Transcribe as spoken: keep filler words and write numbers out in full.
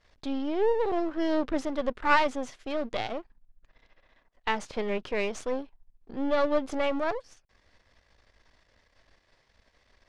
"Do you know who presented the prize this field day?" asked Henry curiously. "Know what his name was?"